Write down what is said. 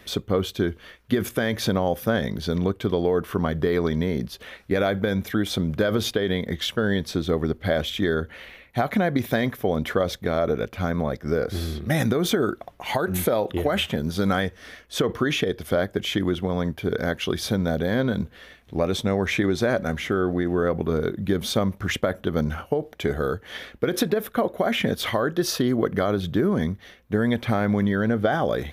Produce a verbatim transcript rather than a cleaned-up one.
supposed to give thanks in all things and look to the Lord for my daily needs. Yet I've been through some devastating experiences over the past year. How can I be thankful and trust God at a time like this? Mm. Man, those are heartfelt yeah. questions, and I so appreciate the fact that she was willing to actually send that in and let us know where she was at, and I'm sure we were able to give some perspective and hope to her. But it's a difficult question. It's hard to see what God is doing during a time when you're in a valley.